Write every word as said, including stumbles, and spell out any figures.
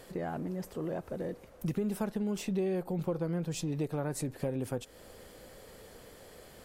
a Ministrului Apărării. Depinde foarte mult și de comportamentul și de declarațiile pe care le faci.